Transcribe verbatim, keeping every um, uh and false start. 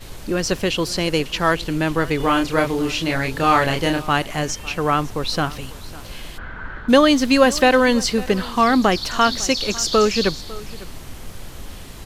U S officials say they've charged a member of Iran's Revolutionary Guard identified as Shahrampur Safi. Millions of U S veterans who've been harmed by toxic exposure to